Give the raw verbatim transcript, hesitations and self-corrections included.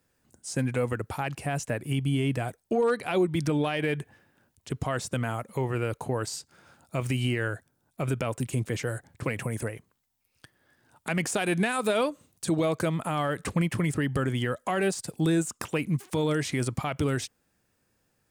send it over to podcast at a b a dot org. I would be delighted to parse them out over the course of the year of the Belted Kingfisher twenty twenty-three. I'm excited now, though, to welcome our twenty twenty-three Bird of the Year artist, Liz Clayton Fuller. She is a popular